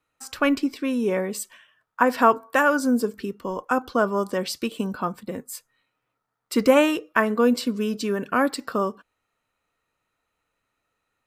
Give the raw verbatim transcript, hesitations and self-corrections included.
last twenty-three years, I've helped thousands of people up-level their speaking confidence. Today, I'm going to read you an article